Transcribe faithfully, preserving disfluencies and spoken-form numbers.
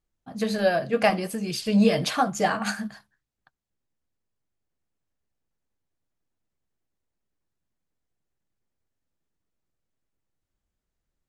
就是就感觉自己是演唱家。